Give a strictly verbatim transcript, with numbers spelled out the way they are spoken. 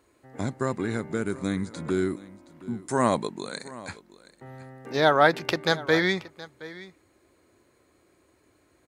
I probably have better things to do. Probably. Yeah, right, to kidnap baby?